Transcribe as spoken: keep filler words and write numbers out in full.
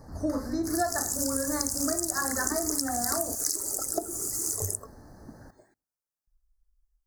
ขูดรีดเลือดจากกูแล้วไงกูไม่มีอะไรจะให้มึงแล้ว